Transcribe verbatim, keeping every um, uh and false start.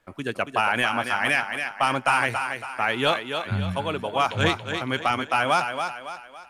เพื่อจะจับปลาเนี่ยมาขายเนี่ยปลามันตายตายเยอะเขาก็เลยบอกว่าเฮ้ยทำไมปลาไม่ตายวะ